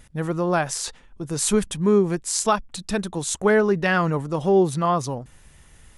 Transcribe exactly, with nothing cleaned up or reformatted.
Nevertheless, with a swift move, it slapped a tentacle squarely down over the hole's nozzle.